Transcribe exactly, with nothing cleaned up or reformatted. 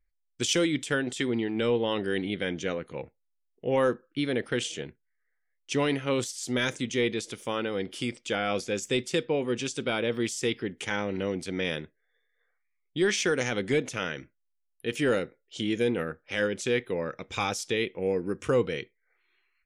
the show you turn to when you're no longer an evangelical, or even a Christian. Join hosts Matthew J. DiStefano and Keith Giles as they tip over just about every sacred cow known to man. You're sure to have a good time, if you're a heathen or heretic or apostate or reprobate.